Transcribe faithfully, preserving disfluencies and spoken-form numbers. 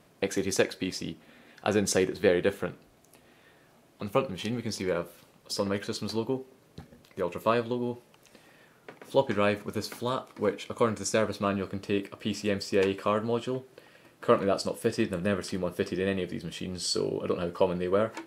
x eighty-six P C, as inside it's very different. On the front of the machine we can see we have Sun Microsystems logo, the Ultra five logo, floppy drive with this flap which according to the service manual can take a P C M C I E card module. Currently that's not fitted and I've never seen one fitted in any of these machines, so I don't know how common they were.